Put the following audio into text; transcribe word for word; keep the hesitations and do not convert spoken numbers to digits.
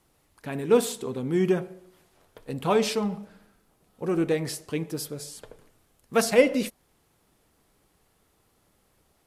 Keine Lust oder müde, Enttäuschung oder du denkst, bringt es was? Was hält dich?